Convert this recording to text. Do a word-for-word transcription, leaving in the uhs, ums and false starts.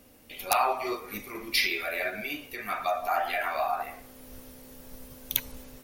L'audio riproduceva realmente una battaglia navale.